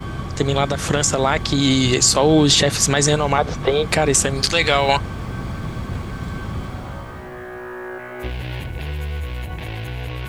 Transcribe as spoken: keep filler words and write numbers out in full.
também lá da França lá, que só os chefes mais renomados têm, cara, isso é muito legal, ó.